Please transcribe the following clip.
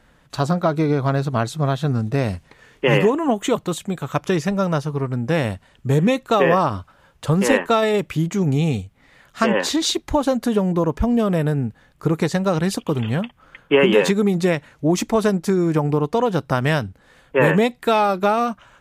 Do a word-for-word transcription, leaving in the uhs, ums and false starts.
자산 가격에 관해서 말씀을 하셨는데 예. 이거는 혹시 어떻습니까? 갑자기 생각나서 그러는데 매매가와 예. 전세가의 예. 비중이 한 예. 칠십 퍼센트 정도로 평년에는 그렇게 생각을 했었거든요. 예, 근데 예. 지금 이제 오십 퍼센트 정도로 떨어졌다면 예. 매매가가